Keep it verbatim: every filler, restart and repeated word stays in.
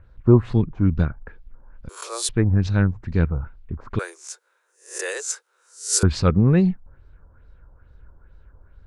Wilford drew back, and clasping his hands together, exclaimed, "Dead? So suddenly?"